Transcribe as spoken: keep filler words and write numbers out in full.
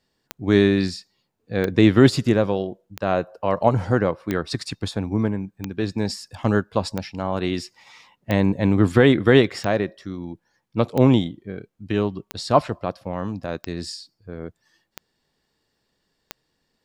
with uh, diversity level that are unheard of. We are sixty percent women in, in the business, one hundred plus nationalities. And, and we're very, very excited to not only uh, build a software platform that is uh,